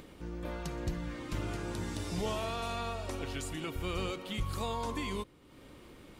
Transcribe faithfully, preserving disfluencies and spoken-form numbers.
Moi, je suis le feu qui grandit.